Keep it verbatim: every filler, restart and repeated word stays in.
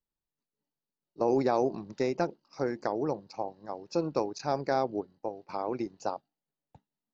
老友唔記得去九龍塘牛津道參加緩步跑練習